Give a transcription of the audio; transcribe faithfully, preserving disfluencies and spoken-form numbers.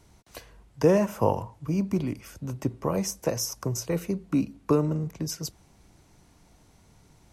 Therefore, we believe that the price tests can safely be permanently suspended.